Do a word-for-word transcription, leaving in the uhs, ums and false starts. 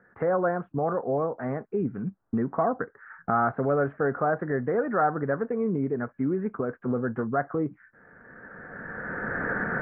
tail lamps, motor oil, and even new carpet. Uh, so whether it's for a classic or a daily driver, get everything you need in a few easy clicks delivered directly